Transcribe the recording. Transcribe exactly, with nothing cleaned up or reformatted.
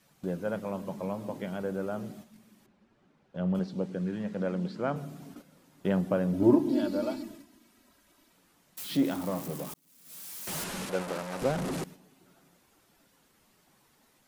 Di antara kelompok-kelompok yang ada dalam yang menisbatkan dirinya ke dalam Islam, yang paling buruknya adalah Syiah Rafidhah. Dan ternyata